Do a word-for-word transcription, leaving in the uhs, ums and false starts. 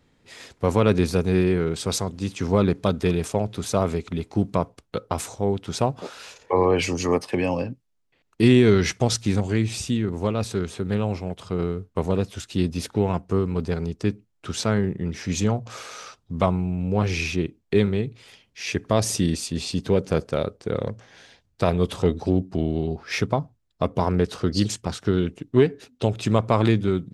Bah voilà, des années euh, soixante-dix, tu vois, les pattes d'éléphant, tout ça, avec les coupes ap- afro, tout ça. Ouais, ouais, je, je vois très bien, ouais. Et euh, je pense qu'ils ont réussi, euh, voilà, ce, ce mélange entre, euh, bah voilà, tout ce qui est discours, un peu modernité, tout ça, une, une fusion. Bah moi, j'ai aimé. Je sais pas si, si, si toi, t'as, t'as, t'as, t'as un autre groupe ou, je sais pas, à part Maître Gims, parce que, tu- oui, tant que tu m'as parlé de,